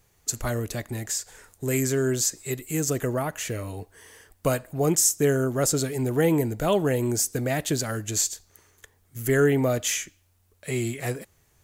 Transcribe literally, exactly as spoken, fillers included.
of pyrotechnics, lasers. It is like a rock show. But once their wrestlers are in the ring and the bell rings, the matches are just very much a, a